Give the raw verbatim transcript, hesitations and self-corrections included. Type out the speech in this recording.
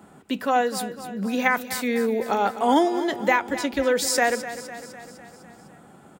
because we have to uh, own that particular set of